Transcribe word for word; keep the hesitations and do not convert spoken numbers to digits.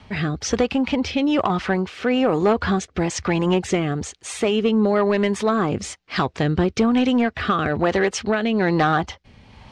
help so they can continue offering free or low-cost breast screening exams, saving more women's lives. Help them by donating your car, whether it's running or not.